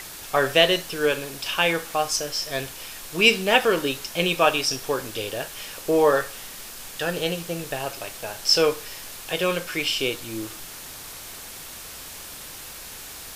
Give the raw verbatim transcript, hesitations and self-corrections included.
are vetted through an entire process, and we've never leaked anybody's important data or done anything bad like that. So I don't appreciate you